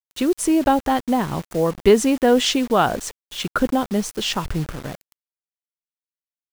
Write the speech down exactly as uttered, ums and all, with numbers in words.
She would see about that now, for, busy though she was, she could not miss the shopping parade.